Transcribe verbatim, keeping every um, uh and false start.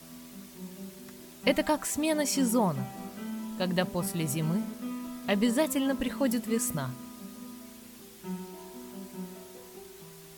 Это как смена сезона, когда после зимы обязательно приходит весна.